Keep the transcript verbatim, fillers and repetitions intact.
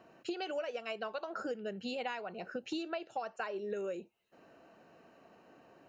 พี่ไม่รู้แหละยังไงน้องก็ต้องคืนเงินพี่ให้ได้วันนี้คือพี่ไม่พอใจเลย